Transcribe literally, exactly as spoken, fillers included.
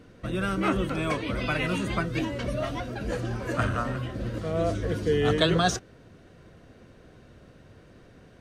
Yo nada más los veo para que no se espanten. Ajá. Uh, este, Acá el más